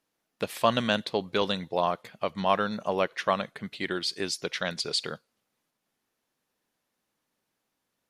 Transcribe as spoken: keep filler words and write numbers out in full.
The fundamental building block of modern electronic computers is the transistor.